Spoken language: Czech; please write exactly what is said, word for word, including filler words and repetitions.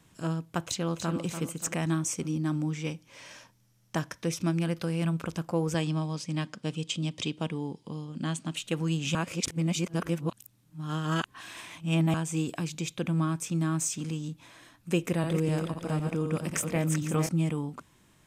patřilo tam i fyzické násilí na muži. Tak to jsme měli, to je jenom pro takovou zajímavost, jinak ve většině případů nás navštěvují žáky, a je nekazí, až když to domácí násilí vygraduje opravdu do extrémních rozměrů.